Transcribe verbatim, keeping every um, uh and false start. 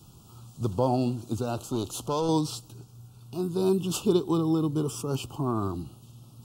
the bone is actually exposed, and then just hit it with a little bit of fresh perm.